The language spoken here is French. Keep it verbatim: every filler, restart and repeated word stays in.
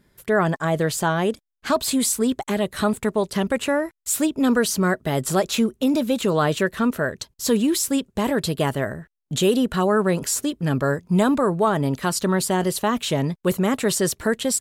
on either side helps you sleep at a comfortable temperature. Sleep Number Smart Beds let you individualize your comfort so you sleep better together. J D Power ranks Sleep Number number one in customer satisfaction with mattresses purchased